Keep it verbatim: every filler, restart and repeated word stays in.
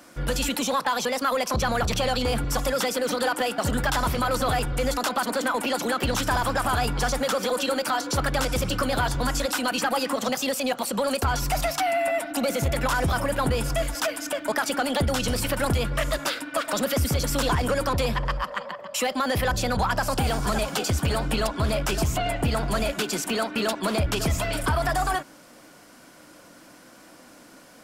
Petit, je suis toujours en retard et je laisse ma Rolex en diamant, leur dire quelle heure il est. Sortez l'oseille, c'est le jour de la paye. Leur double cata m'a fait mal aux oreilles. Les nœuds, je t'entends pas, je montre le chemin au pilote, je roule un pilon juste à l'avant de l'appareil. J'achète mes gosses, zéro kilométrage. Je sens qu'Internet et ses petits commérages. On m'a tiré dessus, ma vie, je la voyais courte. Je remercie le Seigneur pour ce beau long métrage. Tout baiser, c'était le plan A, le braque ou le plan B. Au quartier, comme une graine de weed, je me suis fait planter. Quand je me fais sucer, je sourire à N'Golo Kanté. Je suis avec ma meuf et la tienne, on boit à ta santé. Pilon, monnaie, bitches, pilon, pilon, monnaie, bitches. Pilon, monnaie, bitches, pilon, pilon, monnaie, bitches. Avant d'adore dans le